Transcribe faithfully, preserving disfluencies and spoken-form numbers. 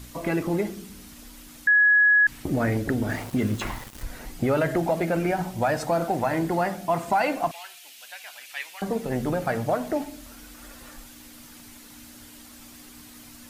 क्या लिखोगे, Y into Y, ये लीजिए, ये वाला टू कॉपी कर लिया, वाई स्क्वायर को वाई इंटू वाई, और फाइव अपॉन टू बचा क्या भाई, फाइव अपॉन टू, तो इंटू में फाइव अपॉन टू।